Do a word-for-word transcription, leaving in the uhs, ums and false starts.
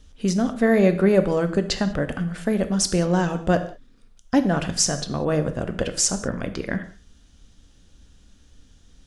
He's not very agreeable or good-tempered. I'm afraid it must be allowed, but I'd not have sent him away without a bit of supper, my dear."